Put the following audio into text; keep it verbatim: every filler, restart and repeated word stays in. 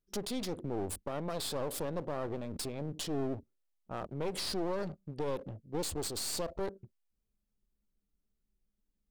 strategic move by myself and the bargaining team to uh, make sure that this was a separate